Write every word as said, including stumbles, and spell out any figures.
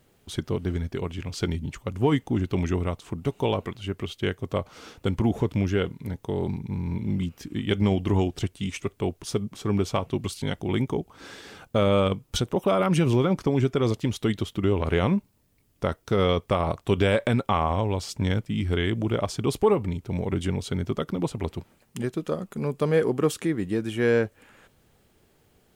si to Divinity Original Sin jedničku a dvojku, že to můžou hrát furt dokola, protože prostě jako ta, ten průchod může jako být jednou, druhou, třetí, čtvrtou, sedmdesátou prostě nějakou linkou. Uh, předpokládám, že vzhledem k tomu, že teda zatím stojí to studio Larian, tak ta, to D N A vlastně té hry bude asi dost podobný tomu Original Sin. Je to tak, nebo se pletu? Je to tak. No tam je obrovský vidět, že